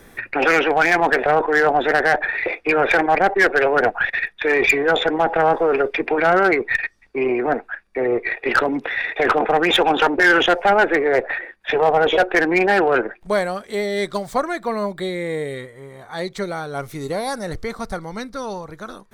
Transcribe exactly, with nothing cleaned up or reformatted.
Nosotros suponíamos que el trabajo que íbamos a hacer acá iba a ser más rápido, pero bueno, se decidió hacer más trabajo de lo estipulado y, y bueno, eh, el, com, el compromiso con San Pedro ya estaba, así que se va para allá, termina y vuelve. Bueno, eh, ¿conforme con lo que eh, ha hecho la, la Anfidriaga en el Espejo hasta el momento, Ricardo?